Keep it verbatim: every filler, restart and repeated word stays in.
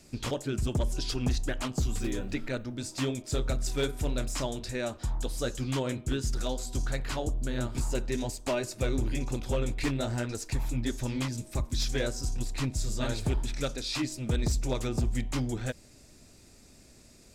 Ein Trottel, sowas ist schon nicht mehr anzusehen. Dicker, du bist jung, circa zwölf von deinem Sound her. Doch seit du neun bist, rauchst du kein Kraut mehr. Du bist seitdem aus Spice, weil Urinkontrolle im Kinderheim. Das Kiffen dir vermiesen, fuck wie schwer es ist, bloß Kind zu sein. Ich würd mich glatt erschießen, wenn ich struggle, so wie du.